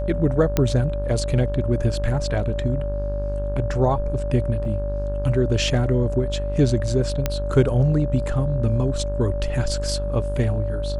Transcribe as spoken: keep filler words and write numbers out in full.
It would represent, as connected with his past attitude, a drop of dignity, under the shadow of which his existence could only become the most grotesque of failures.